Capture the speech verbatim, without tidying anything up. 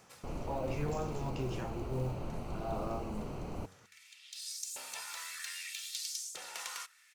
Oh, if you want more, okay, shall we go? Um,